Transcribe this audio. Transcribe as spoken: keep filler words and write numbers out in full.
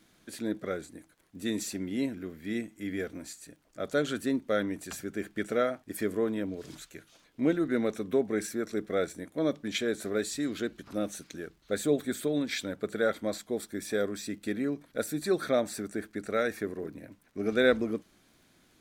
праздник. День семьи, любви и верности, а также День памяти святых Петра и Феврония Муромских. Мы любим этот добрый светлый праздник. Он отмечается в России уже пятнадцать лет. В поселке Солнечное патриарх Московской и всей Руси Кирилл осветил храм святых Петра и Феврония. Благодаря благо...